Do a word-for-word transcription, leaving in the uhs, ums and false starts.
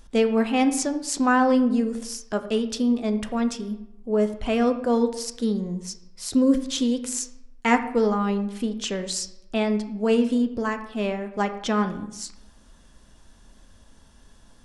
They were handsome, smiling youths of eighteen and twenty, with pale gold skins, smooth cheeks, aquiline features, and wavy black hair like Johnny's.